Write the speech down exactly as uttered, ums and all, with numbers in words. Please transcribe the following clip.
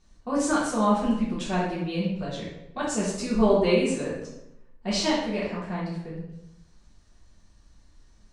Oh, it's not so often people try to give me any pleasure, much less two whole days of it. I shan't forget how kind you've been.